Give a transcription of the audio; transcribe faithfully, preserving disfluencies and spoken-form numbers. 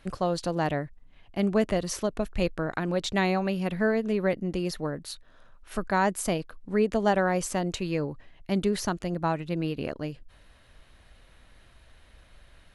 enclosed a letter, and with it a slip of paper on which Naomi had hurriedly written these words, "For God's sake, read the letter I send to you, and do something about it immediately."